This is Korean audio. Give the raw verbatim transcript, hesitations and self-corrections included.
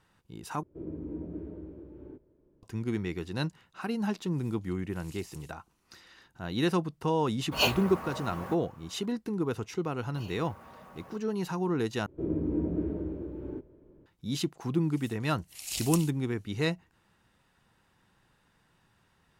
이 사고 등급이 매겨지는 할인 할증 등급 요율이라는 게 있습니다. 아, 일에서부터 이십구 등급까지 나누고 이 십일 등급에서 출발을 하는데요. 이 꾸준히 사고를 내지 않 이십구 등급이 되면 기본 등급에 비해